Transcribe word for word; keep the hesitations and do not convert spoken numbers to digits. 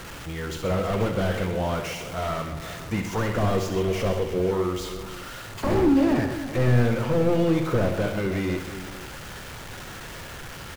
years, but I, I went back and watched um, the Frank Oz Little Shop of Horrors. Oh yeah. And holy crap, that movie